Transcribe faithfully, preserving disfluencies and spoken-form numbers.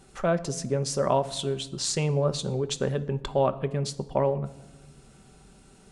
practiced against their officers the same lesson which they had been taught against the Parliament.